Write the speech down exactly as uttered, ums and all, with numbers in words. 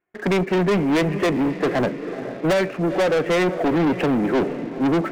그린필드 유엔지대 미국대사는 이날 중국과 러시아의 고비 요청 이후 미국